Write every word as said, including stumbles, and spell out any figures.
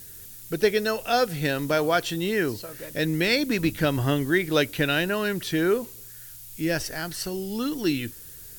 But they can know of him by watching you. So good. And maybe become hungry. Like, can I know him too? Yes, absolutely.